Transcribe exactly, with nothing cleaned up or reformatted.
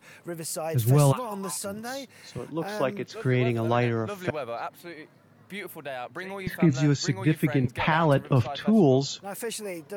Riverside as well Festival on the Sunday. So it looks um, like it's creating weather, a lighter effect. Lovely weather, absolutely beautiful day out. Bring all your family, gives you a significant palette of tools. Now, officially,